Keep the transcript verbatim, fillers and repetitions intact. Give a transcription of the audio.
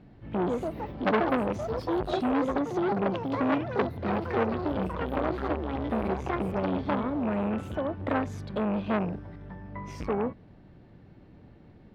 Trust in him. So